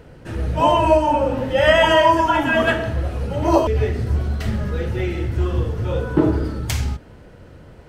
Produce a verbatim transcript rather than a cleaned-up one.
Boom! Yes! Sabay, sabay, sabay! Boom! three, two, go!